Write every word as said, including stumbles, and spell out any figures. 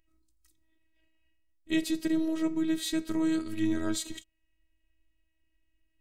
Эти три мужа были все трое в генеральских